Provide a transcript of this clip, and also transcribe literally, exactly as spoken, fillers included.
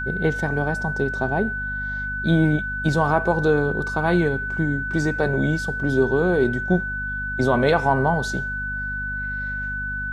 et faire le reste en télétravail, ils, ils ont un rapport de, au travail plus, plus épanoui, sont plus heureux et du coup, ils ont un meilleur rendement aussi.